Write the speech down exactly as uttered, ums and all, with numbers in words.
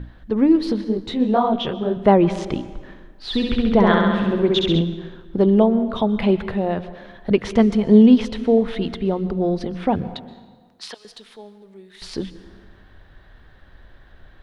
The roofs of the two larger were very steep, sweeping down from the ridge beam with a long concave curve and extending at least four feet beyond the walls in front, so as to form the roofs of